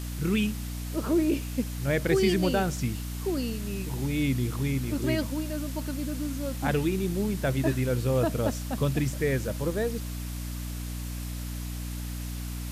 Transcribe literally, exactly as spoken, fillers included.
Rui. Rui. Não é preciso mudança. Ruine. Ruine, ruine. Tu também arruinas um pouco a vida dos outros. Arruine muito a vida dos outros. Com tristeza. Por vezes